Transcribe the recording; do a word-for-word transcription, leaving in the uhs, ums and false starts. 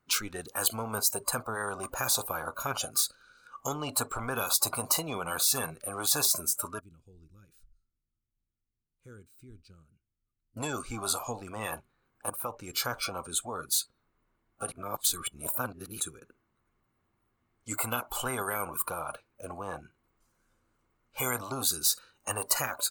treated as moments that temporarily pacify our conscience, only to permit us to continue in our sin and resistance to living a holy life. Herod feared John, knew he was a holy man, and felt the attraction of his words, but an officer offended to it. You cannot play around with God and win. Herod loses and attacked